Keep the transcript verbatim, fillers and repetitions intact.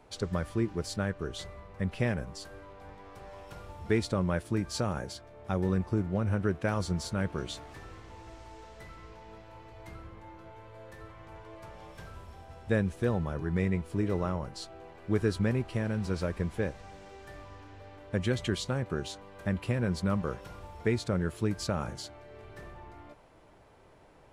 of my fleet with snipers and cannons. Based on my fleet size, I will include one hundred thousand snipers, then fill my remaining fleet allowance with as many cannons as I can fit. Adjust your snipers and cannons number based on your fleet size.